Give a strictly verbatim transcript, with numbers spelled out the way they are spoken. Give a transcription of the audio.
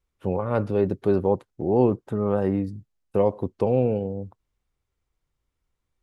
pra um lado, aí depois volta pro outro, aí troca o tom.